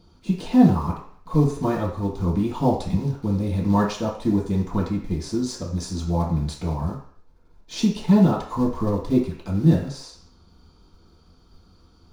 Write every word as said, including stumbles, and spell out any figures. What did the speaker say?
She cannot, quoth my uncle Toby, halting, when they had marched up to within twenty paces of Missus Wadman's door. She cannot, corporal, take it amiss.